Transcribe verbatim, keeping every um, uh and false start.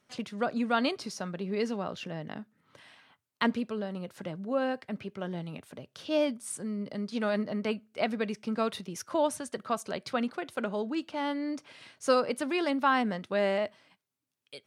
To run, you run into somebody who is a Welsh learner, and people learning it for their work, and people are learning it for their kids, and and you know, and and they everybody can go to these courses that cost like twenty quid for the whole weekend. So it's a real environment where it,